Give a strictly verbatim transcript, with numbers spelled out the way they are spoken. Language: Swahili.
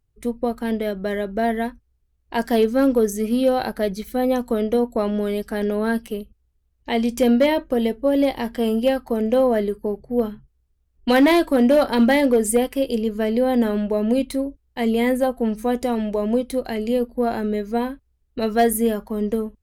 tupwa kando ya barabara, akaivaa ngozi hiyo akajifanya kondoo kwa muonekano wake. Alitembea polepole akaingia kondoo walikokuwa. Mwanae kondoo ambaye ngozi yake ilivaliwa na mbwa mwitu alianza kumfuata mbwa mwitu aliyekuwa amevaa mavazi ya kondoo.